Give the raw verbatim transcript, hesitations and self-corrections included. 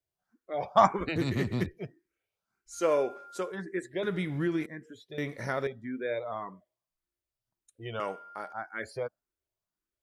so so it's, it's going to be really interesting how they do that. Um, you know, I, I, I said